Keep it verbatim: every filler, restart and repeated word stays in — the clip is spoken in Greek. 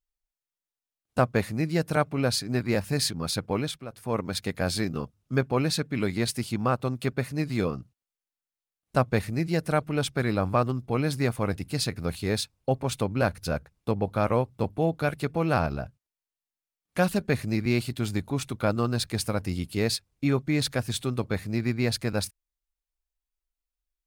Τα παιχνίδια τράπουλας είναι διαθέσιμα σε πολλές πλατφόρμες και καζίνο, με πολλές επιλογές στοιχημάτων και παιχνιδιών. Τα παιχνίδια τράπουλας περιλαμβάνουν πολλές διαφορετικές εκδοχές, όπως το Blackjack, το Μποκαρό, το Poker και πολλά άλλα. Κάθε παιχνίδι έχει τους δικούς του κανόνες και στρατηγικές, οι οποίες καθιστούν το παιχνίδι διασκεδαστικό.